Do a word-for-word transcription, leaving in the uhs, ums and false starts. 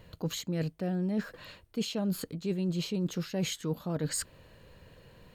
śmiertelnych, tysiąc dziewięćdziesiąt sześć chorych